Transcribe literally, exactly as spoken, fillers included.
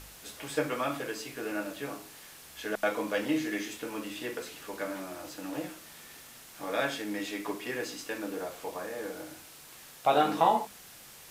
tout simplement fait le cycle de la nature. Je l'ai accompagné, je l'ai juste modifié parce qu'il faut quand même se nourrir. Voilà, mais j'ai copié le système de la forêt. Euh, Pas d'intrants ?